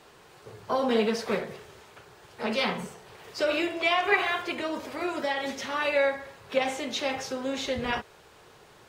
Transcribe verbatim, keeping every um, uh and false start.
omega squared. Again. So you never have to go through that entire guess and check solution that